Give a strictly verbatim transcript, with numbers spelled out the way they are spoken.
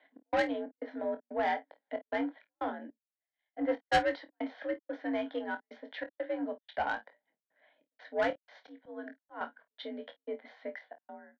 Morning is mown wet, at length dawn, and discovered to my sleepless and aching eyes the church of Ingolstadt, its white steeple and clock which indicated the sixth hour.